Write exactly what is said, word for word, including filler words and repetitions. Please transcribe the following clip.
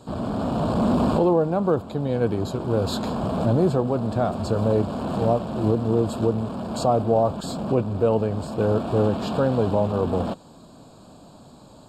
Well, there were a number of communities at risk, and these are wooden towns. They're made a lot of wooden roofs, wooden sidewalks, wooden buildings. They're, they're extremely vulnerable.